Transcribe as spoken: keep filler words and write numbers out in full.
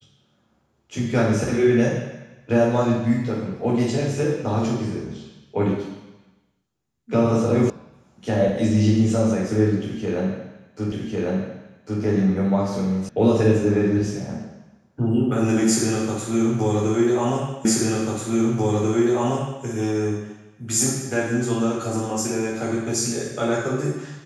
Çünkü hani sebebi ne? Real Madrid büyük takım. O geçerse daha çok izlenir o lig. Galatasaray yok. Yani izleyecek insan sayısı verildi Türkiye'den. Türkiye'den kırk elli milyon maksimum. O da T R T'de verilirse yani. Ben de Meksika'ya katılıyorum bu arada öyle ama Meksika'ya katılıyorum bu arada öyle ama e, bizim derdimiz onların kazanmasıyla ve kaybetmesiyle alakalı değil.